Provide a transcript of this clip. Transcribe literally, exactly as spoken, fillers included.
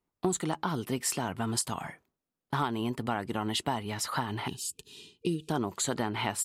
Hon skulle aldrig slarva med Star. Han är inte bara Granersbergas stjärnhäst, utan också den häst